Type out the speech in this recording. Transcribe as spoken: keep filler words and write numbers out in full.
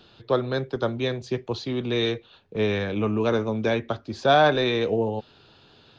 Actualmente también, si es posible, eh, los lugares donde hay pastizales o